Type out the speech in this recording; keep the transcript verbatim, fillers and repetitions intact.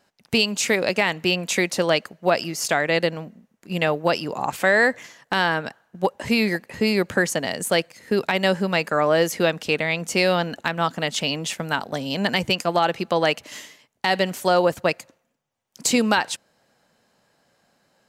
being true, again, being true to like what you started and, you know, what you offer, um, wh- who your, who your person is. Like who, I know who my girl is, who I'm catering to, and I'm not going to change from that lane. And I think a lot of people like ebb and flow with like too much.